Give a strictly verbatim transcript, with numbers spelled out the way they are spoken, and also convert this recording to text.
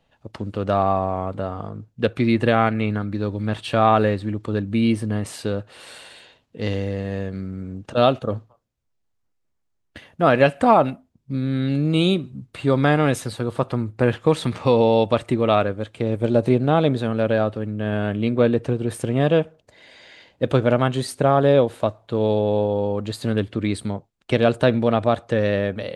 appunto da, da- da più di tre anni in ambito commerciale, sviluppo del business. Ehm, tra l'altro, no, in realtà mh, nì, più o meno, nel senso che ho fatto un percorso un po' particolare, perché per la triennale mi sono laureato in eh, lingua e letterature straniere e poi per la magistrale ho fatto gestione del turismo, che in realtà in buona parte